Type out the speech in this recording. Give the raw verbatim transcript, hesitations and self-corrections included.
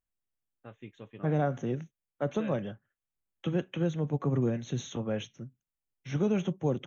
Está fixo ao final Está do ano. garantido. Ah, então, Sério? olha, tu, vê- tu vês uma pouca vergonha, não sei se soubeste. Jogadores do Porto